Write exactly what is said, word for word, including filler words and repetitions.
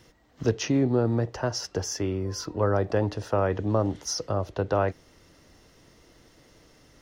The tumor metastases were identified months after diagnosis.